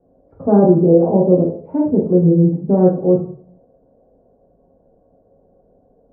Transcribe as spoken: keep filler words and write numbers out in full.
cloudy day, although it technically means dark or